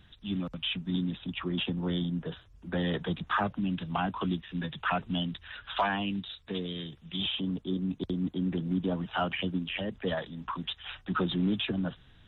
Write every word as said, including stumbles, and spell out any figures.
you know, to be in a situation where in the, the, the department and my colleagues in the department find the vision in, in, in the media without having had their input, because we need to understand